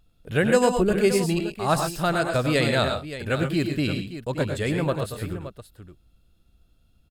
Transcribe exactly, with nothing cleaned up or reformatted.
రెండవ పులకేశిని ఆస్థాన కవి అయిన రవికీర్తి ఒక జైన మతస్థుడు.